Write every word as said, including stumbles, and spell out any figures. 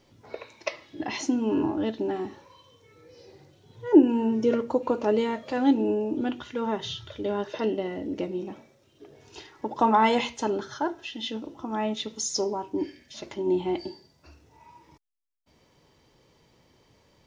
احسن غير نديرو الكوكوط عليها هكا، غير ما نقفلوهاش، نخليوها بحال الجميله. وبقاو معايا حتى الاخر باش نشوف، بقاو معايا نشوف الصور الشكل النهائي.